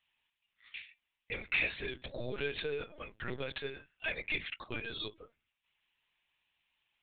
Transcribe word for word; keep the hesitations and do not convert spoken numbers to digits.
Im Kessel brodelte und blubberte eine giftgrüne Suppe.